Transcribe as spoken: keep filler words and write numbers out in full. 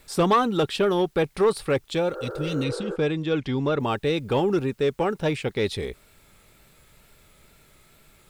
સમાન લક્ષણો petrous fracture અથવા નેસોફેરિન્જલ ટ્યુમર માટે ગૌણ રીતે પણ થઈ શકે છે.